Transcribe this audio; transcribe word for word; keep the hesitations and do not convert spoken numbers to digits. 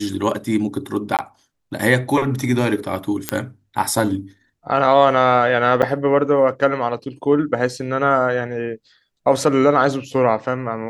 دلوقتي ممكن ترد ع- لا، هي الكول بتيجي دايركت على طول، فاهم؟ احسن لي. انا اه انا يعني انا بحب برضه اتكلم على طول كول، بحيث ان انا يعني اوصل للي انا عايزه بسرعه، فاهم؟